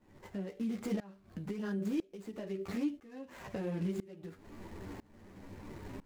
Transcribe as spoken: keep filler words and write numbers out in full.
Euh, il était là dès lundi et c'est avec lui que euh, les évêques de